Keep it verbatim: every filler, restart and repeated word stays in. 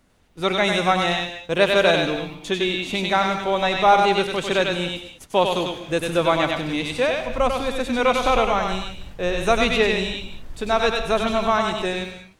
zorganizowanie referendum, czyli sięgamy po najbardziej bezpośredni sposób decydowania w tym mieście. Po prostu jesteśmy rozczarowani, zawiedzieni, czy nawet zażenowani tym,